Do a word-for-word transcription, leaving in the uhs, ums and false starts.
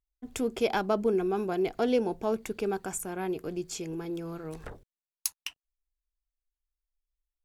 tuke Ababu Namwamba ne olimo paw tuke ma Kasarani odiechieng' manyoro.